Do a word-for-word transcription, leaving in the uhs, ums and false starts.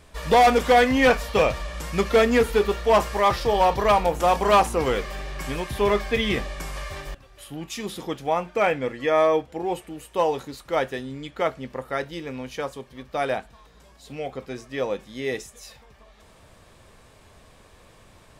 Да, наконец-то! Наконец-то этот пас прошел. Абрамов забрасывает. Минут сорок три. Случился хоть вантаймер. Я просто устал их искать. Они никак не проходили. Но сейчас вот Виталя смог это сделать. Есть.